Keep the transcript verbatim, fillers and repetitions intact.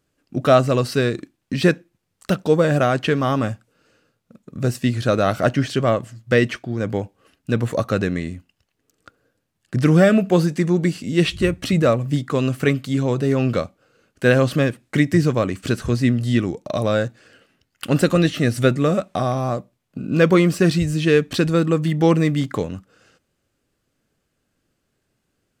Ukázalo se, že takové hráče máme ve svých řadách, ať už třeba v Bčku nebo, nebo v akademii. K druhému pozitivu bych ještě přidal výkon Frankyho de Jonga, kterého jsme kritizovali v předchozím dílu, ale on se konečně zvedl a nebojím se říct, že předvedl výborný výkon.